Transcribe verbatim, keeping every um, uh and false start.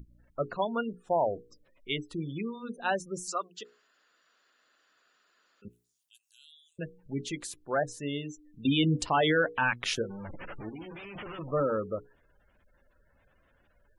A common fault is to use as the subject which expresses the entire action, leading to the verb.